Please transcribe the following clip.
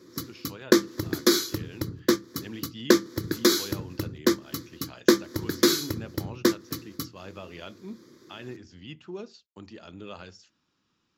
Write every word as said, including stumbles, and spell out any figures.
bescheuerte Frage stellen, nämlich die, wie euer Unternehmen eigentlich heißt. Da kursieren in der Branche tatsächlich zwei Varianten. Eine ist V-Tours und die andere heißt